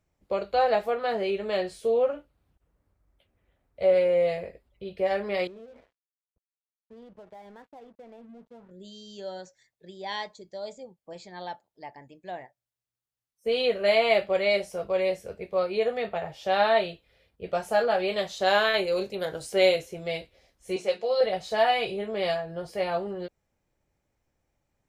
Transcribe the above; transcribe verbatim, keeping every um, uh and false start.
por todas las formas de irme al sur eh, y quedarme ahí. Sí, porque además ahí tenés muchos ríos, riacho y todo eso, y puedes llenar la, la cantimplora. Sí, re, por eso, por eso, tipo, irme para allá y, y pasarla bien allá y de última, no sé, si me, si se pudre allá, irme a, no sé, a un